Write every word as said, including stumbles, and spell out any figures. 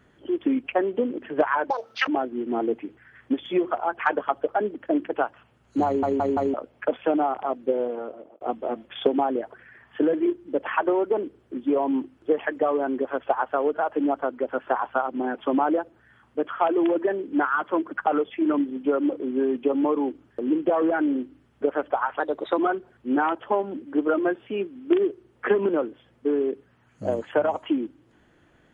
انتو كندم تزعاد مازي مالتي مسيو خاط حدا خاط قند تنكتا ماي قرسنا اب اب اب سوماليا سلازي بتحدا وجن اليوم زي حقاويان قفص عسا وتاتنيات قفص عسا ما سوماليا بتخالو وجن نعاتهم كقالو سيلوم جمروا لنداويان قفص عسا دك سومال ناتهم قبل ملسي بكريمنالز بسرقتي